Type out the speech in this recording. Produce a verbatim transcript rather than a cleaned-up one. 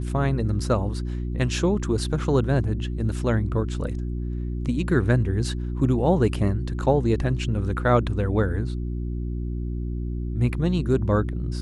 fine in themselves and show to a special advantage in the flaring torchlight. The eager vendors, who do all they can to call the attention of the crowd to their wares, make many good bargains.